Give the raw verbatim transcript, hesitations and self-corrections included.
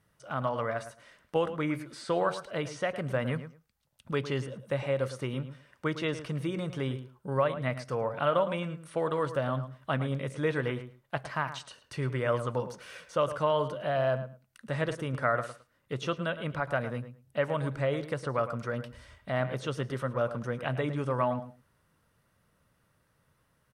and all the rest. But we've sourced a second venue, which is the Head of Steam, which is conveniently right next door. And I don't mean four doors down, I mean it's literally attached to Beelzebub's. So it's called uh, the Head of Steam Cardiff. It shouldn't impact anything. Everyone who paid gets their welcome drink. Um, it's just a different welcome drink, and they do their own